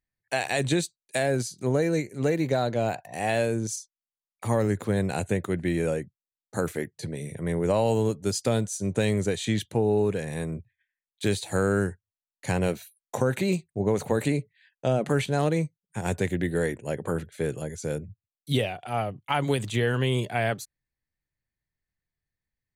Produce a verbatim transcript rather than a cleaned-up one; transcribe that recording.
I just as Lady Lady Gaga as Harley Quinn, I think would be like perfect to me. I mean, with all the stunts and things that she's pulled, and just her kind of quirky, we'll go with quirky uh, personality. I think it'd be great, like a perfect fit. Like I said, yeah, uh, I'm with Jeremy. I absolutely.